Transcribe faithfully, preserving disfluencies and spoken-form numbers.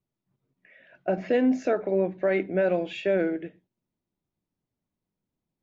A thin circle of bright metal showed.